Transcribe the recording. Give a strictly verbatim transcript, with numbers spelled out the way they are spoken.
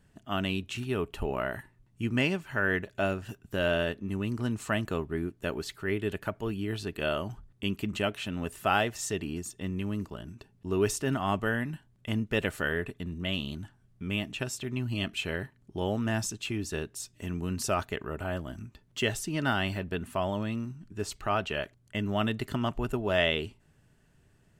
on a geotour. You may have heard of the New England Franco route that was created a couple years ago in conjunction with five cities in New England: Lewiston, Auburn, and Biddeford in Maine, Manchester, New Hampshire, Lowell, Massachusetts, and Woonsocket, Rhode Island. Jesse and I had been following this project and wanted to come up with a way